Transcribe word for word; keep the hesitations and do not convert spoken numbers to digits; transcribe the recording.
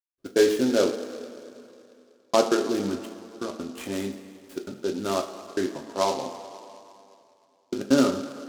Observation that moderately mature on change, but not frequent problem. To him,